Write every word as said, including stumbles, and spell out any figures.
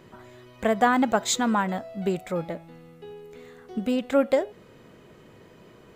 പ്രധാന ഭക്ഷണമാണ് beetroot. Beetroot